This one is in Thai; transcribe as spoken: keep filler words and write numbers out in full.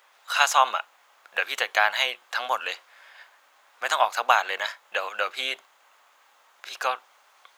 ค่าซ่อมอ่ะเดี๋ยวพี่จัดการให้ทั้งหมดเลยไม่ต้องออกสักบาทเลยนะเดี๋ยวเดี๋ยวพี่พี่ก็